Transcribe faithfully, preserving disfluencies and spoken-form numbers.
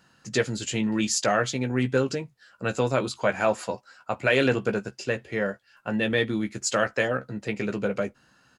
the difference between restarting and rebuilding. And I thought that was quite helpful. I'll play a little bit of the clip here, and then maybe we could start there and think a little bit about